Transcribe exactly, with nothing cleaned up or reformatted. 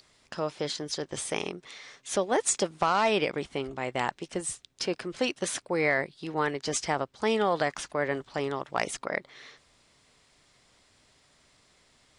coefficients are the same. So let's divide everything by that, because to complete the square, you want to just have a plain old x squared and a plain old y squared.